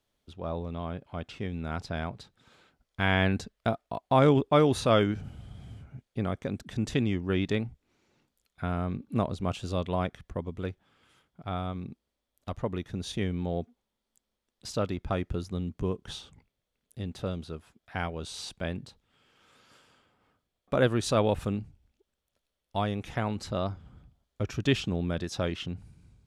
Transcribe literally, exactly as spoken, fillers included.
as well, and I, I tune that out. And uh, I, I also, you know, can continue reading, um, not as much as I'd like, probably. Um, I probably consume more study papers than books in terms of hours spent. But every so often I encounter a traditional meditation